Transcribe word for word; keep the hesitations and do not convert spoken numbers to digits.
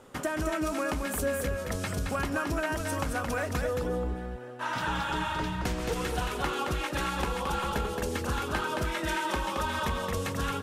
Tanulu mwe mwese Wana mula tuza mwejo Ah